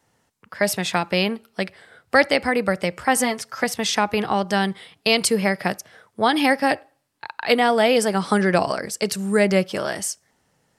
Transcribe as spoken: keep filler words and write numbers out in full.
Christmas shopping, like birthday party, birthday presents, Christmas shopping all done, and two haircuts. One haircut in L A is like one hundred dollars. It's ridiculous.